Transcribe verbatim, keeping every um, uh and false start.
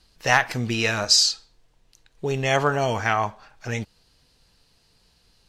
That can be us. We never know how an